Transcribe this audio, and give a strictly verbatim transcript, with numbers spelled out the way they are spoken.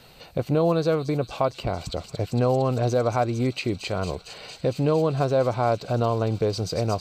If no one has ever been a podcaster, if no one has ever had a YouTube channel, if no one has ever had an online business in